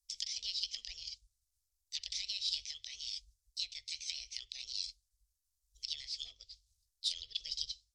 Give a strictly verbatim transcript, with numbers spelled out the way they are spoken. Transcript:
подходящая компания. А подходящая компания – это такая компания, где нас могут чем-нибудь угостить.